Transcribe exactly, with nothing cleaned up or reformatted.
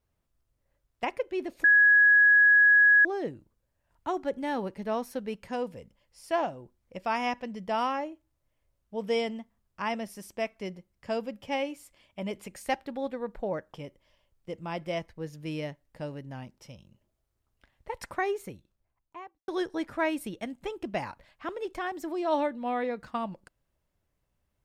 That could be the flu. Oh, but no, it could also be COVID. So, if I happen to die, well then, I'm a suspected COVID case, and it's acceptable to report, Kit, that my death was via COVID nineteen. That's crazy. Absolutely crazy. And think about, how many times have we all heard Mario com-